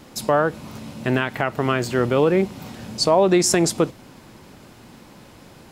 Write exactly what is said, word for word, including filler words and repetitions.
spark and not compromise durability. So all of these things put